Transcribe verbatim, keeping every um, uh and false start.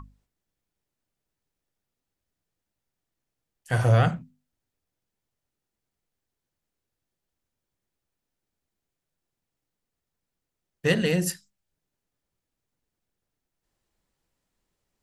Aham. Beleza.